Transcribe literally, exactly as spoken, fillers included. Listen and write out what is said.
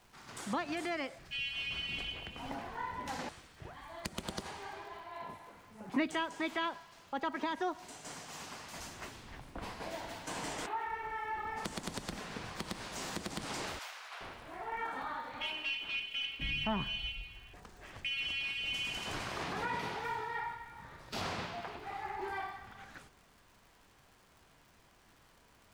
But you did it. Snakes out, snakes out. Watch out for Castle. Ah.